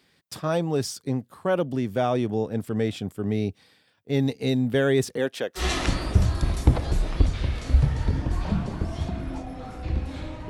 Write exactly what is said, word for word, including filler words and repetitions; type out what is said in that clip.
timeless, incredibly valuable information for me in, in various air checks.